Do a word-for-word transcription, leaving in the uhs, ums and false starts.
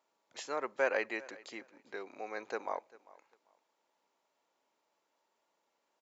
It's not a bad idea to keep the momentum up.